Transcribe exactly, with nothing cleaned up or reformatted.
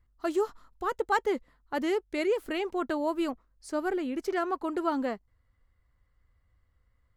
ஐயோ, பாத்து பாத்து. அது பெரிய ஃப்ரேம் போட்ட ஓவியம். சுவர்ல இடிச்சிடாம கொண்டு வாங்க.